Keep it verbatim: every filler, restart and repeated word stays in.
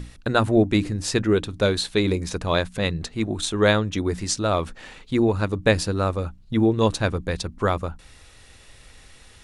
Another will be considerate of those feelings that I offend. He will surround you with his love. You will have a better lover. You will not have a better brother.